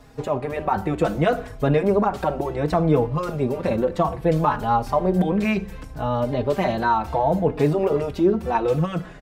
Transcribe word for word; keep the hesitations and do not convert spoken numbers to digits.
cho cái phiên bản tiêu chuẩn nhất. Và nếu như các bạn cần bộ nhớ trong nhiều hơn thì cũng có thể lựa chọn cái phiên bản sáu mươi bốn gi bi uh, để có thể là có một cái dung lượng lưu trữ là lớn hơn.